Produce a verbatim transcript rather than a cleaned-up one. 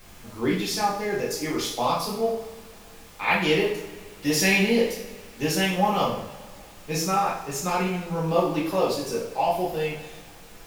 egregious out there, that's irresponsible, I get it. This ain't it. This ain't one of them. It's not. It's not even remotely close. It's an awful thing.